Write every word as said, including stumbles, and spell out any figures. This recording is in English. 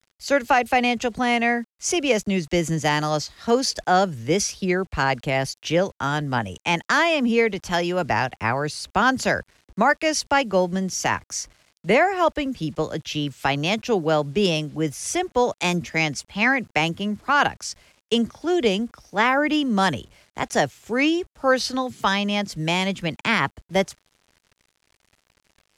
certified financial planner, C B S News business analyst, host of this here podcast, Jill on Money. And I am here to tell you about our sponsor, Marcus by Goldman Sachs. They're helping people achieve financial well-being with simple and transparent banking products, including Clarity Money. That's a free personal finance management app that's